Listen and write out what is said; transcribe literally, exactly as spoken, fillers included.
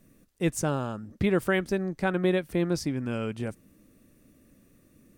It's um Peter Frampton kind of made it famous, even though Jeff